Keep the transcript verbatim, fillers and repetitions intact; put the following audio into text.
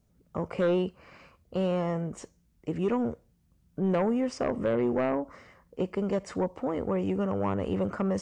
okay? And if you don't know yourself very well, it can get to a point where you're going to want to even commit